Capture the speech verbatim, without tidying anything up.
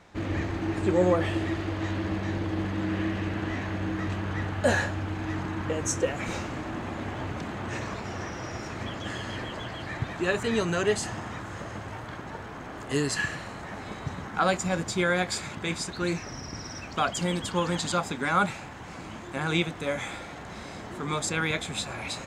Let's do one more. And stack. The other thing you'll notice is I like to have the T R X basically about ten to twelve inches off the ground, and I leave it there for most every exercise.